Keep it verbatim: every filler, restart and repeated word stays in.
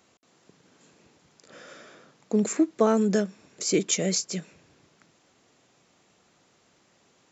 кунг фу панда все части